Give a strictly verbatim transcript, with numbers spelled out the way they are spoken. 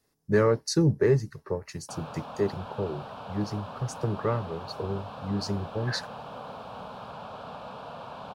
There are two basic approaches to dictating code: using custom grammars or using VoiceCode.